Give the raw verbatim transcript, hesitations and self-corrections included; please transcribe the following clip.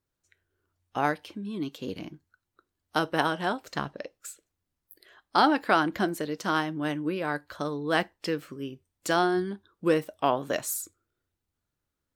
are communicating about health topics. Omicron comes at a time when we are collectively done with all this.